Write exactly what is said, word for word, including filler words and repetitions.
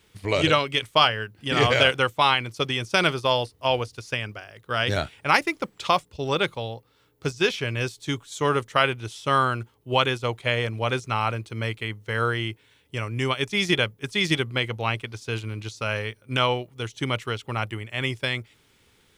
Flooded. You don't get fired. You know, yeah. they're they're fine. And so the incentive is all, always to sandbag, right? Yeah. And I think the tough political position is to sort of try to discern what is okay and what is not, and to make a very, you know, new. It's easy to it's easy to make a blanket decision and just say, no, there's too much risk. We're not doing anything.